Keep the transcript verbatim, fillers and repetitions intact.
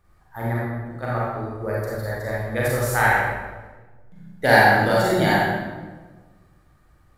hanya membutuhkan waktu dua jam saja hingga selesai. Dan untuk hasilnya,